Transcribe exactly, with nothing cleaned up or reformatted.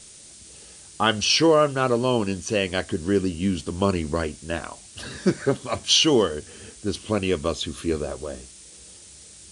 I'm sure I'm not alone in saying I could really use the money right now. I'm sure there's plenty of us who feel that way.